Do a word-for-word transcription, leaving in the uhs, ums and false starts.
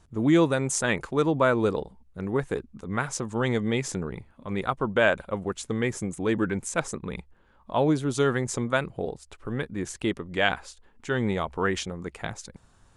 The wheel then sank little by little, and with it the massive ring of masonry, on the upper bed of which the masons labored incessantly, always reserving some vent holes to permit the escape of gas during the operation of the casting.